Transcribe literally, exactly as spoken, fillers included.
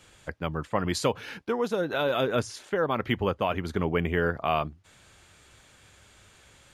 number in front of me. So there was a, a, a fair amount of people that thought he was going to win here. Um,